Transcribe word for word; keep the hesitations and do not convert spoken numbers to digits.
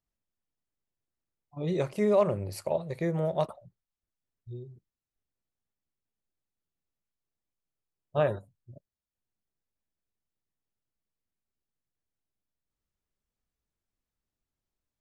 あえ野球あるんですか？野球もあった。えはい。